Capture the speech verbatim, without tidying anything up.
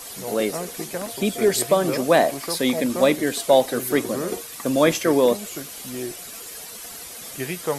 Lazy. Keep your sponge wet so you can wipe your spalter frequently. The moisture will